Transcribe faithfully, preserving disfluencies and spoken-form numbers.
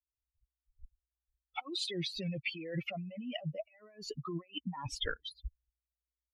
Posters soon appeared from many of the era's great masters.